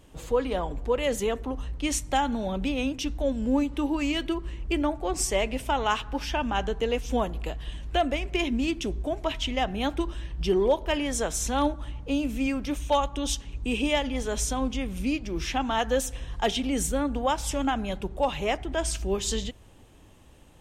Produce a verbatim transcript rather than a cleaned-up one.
Folião, por exemplo, que está num ambiente com muito ruído e não consegue falar por chamada telefônica. Também permite o compartilhamento de localização, envio de fotos e realização de videochamadas, agilizando o acionamento correto das forças de